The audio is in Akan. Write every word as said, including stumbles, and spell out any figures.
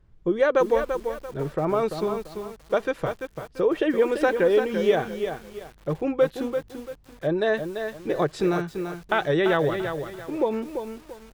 Owia bɛbɔ na mframa nso bɛfefa. Sɛ wohwɛ wiem sakraeɛ no yie a, ahum bɛtu ɛnɛ ne ɔkyena a ɛyɛ yawa. Mmom